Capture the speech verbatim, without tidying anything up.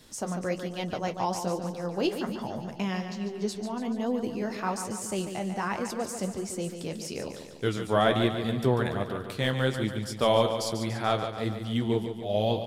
someone breaking in, but like also when you're away from home and you just want to know that your house is safe, and that is what SimpliSafe gives you. There's a variety of indoor and outdoor cameras we've installed, so we have a view of all